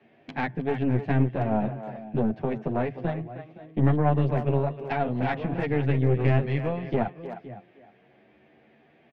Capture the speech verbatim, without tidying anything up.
Activision's attempt, uh, the Toys to Life thing. You remember all those like little um, action figures that you would get? Yeah.